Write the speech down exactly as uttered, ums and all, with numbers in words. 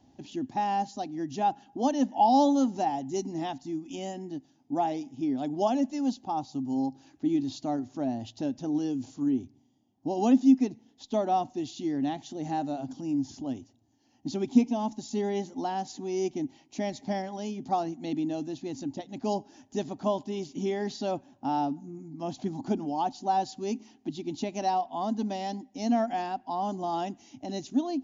If your past, like your job, what if all of that didn't have to end right here? Like, what if it was possible for you to start fresh, to, to live free? Well, what if you could start off this year and actually have a, a clean slate? And so we kicked off the series last week, and transparently, you probably maybe know this, we had some technical difficulties here, so uh, most people couldn't watch last week, but you can check it out on demand in our app online, and it's really